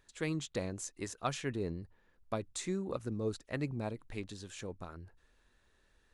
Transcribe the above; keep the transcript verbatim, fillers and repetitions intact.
strange dance is ushered in by two of the most enigmatic pages of Chopin.